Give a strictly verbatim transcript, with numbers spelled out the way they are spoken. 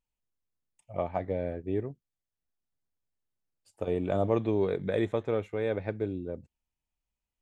اه، حاجة غيره. ستايل انا برضو بقالي فترة شوية بحب